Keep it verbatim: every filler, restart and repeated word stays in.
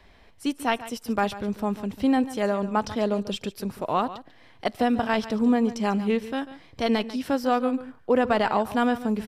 Sie zeigt sich zum Beispiel in Form von finanzieller und materieller Unterstützung vor Ort, etwa im Bereich der humanitären Hilfe, der Energieversorgung oder bei der Aufnahme von